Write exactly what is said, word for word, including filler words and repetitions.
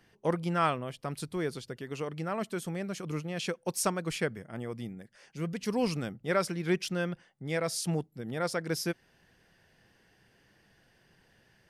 Oryginalność, tam cytuję coś takiego, że oryginalność to jest umiejętność odróżnienia się od samego siebie, a nie od innych. Żeby być różnym, nieraz lirycznym, nieraz smutnym, nieraz agresywnym.